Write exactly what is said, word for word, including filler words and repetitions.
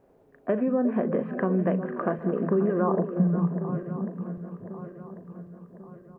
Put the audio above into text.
Everyone had that scumbag classmate going around.